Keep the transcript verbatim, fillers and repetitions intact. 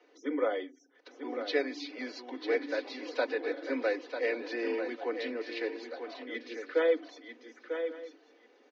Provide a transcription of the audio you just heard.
Zimrise. We cherish his good work that he started at Zimrise, and uh, we continue to cherish that. He described, he described